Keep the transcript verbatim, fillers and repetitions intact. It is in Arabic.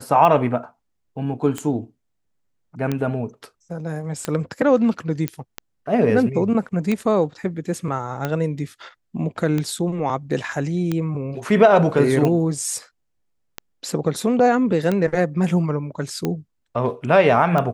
بس عربي بقى. ام كلثوم. جامده موت. سلام يا سلام، انت كده ودنك نضيفة. ايوه يا كده انت زميلي. ودنك نضيفة وبتحب تسمع أغاني نضيفة. أم كلثوم وعبد الحليم وفي بقى ابو كلثوم. وفيروز. بس أبو كلثوم ده يا عم بيغني راب، مالهم مال أم كلثوم؟ أهو لا يا عم، ابو